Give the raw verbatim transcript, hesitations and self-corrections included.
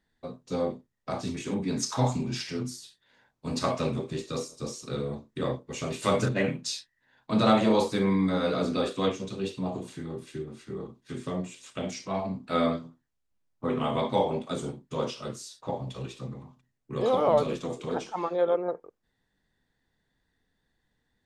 Da hatte ich mich irgendwie ins Kochen gestürzt und habe dann wirklich das, das äh, ja, wahrscheinlich verdrängt. Und dann habe ich aber aus dem, äh, also da ich Deutschunterricht mache für, für, für, für Fremd, Fremdsprachen, äh, habe ich dann einfach Koch und also Deutsch als Kochunterricht dann gemacht. Oder Ja, Kochunterricht auf da Deutsch. kann man ja dann